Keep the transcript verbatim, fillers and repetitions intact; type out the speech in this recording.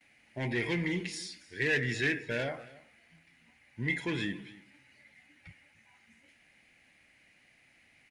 En des remixes réalisés par Microzip.